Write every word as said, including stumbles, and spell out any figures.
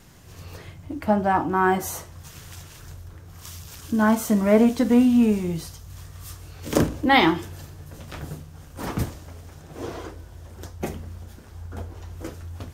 It comes out nice, nice and ready to be used. Now,